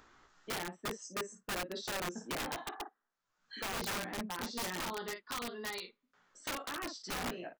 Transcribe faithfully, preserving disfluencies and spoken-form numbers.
Yes, this this the the show's yeah. Gone and Ash, yeah. Call it a, call it a night. So Ash, tell me,